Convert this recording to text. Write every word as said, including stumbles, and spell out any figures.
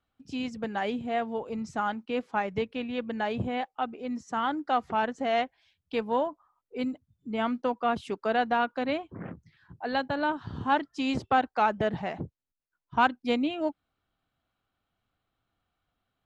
चीज़ बनाई है वो इंसान के फ़ायदे के लिए बनाई है। अब इंसान का फ़र्ज़ है कि वो इन नियामतों का शुक्र अदा करे। अल्लाह ताला हर चीज़ पर कादर है, हर यानी वो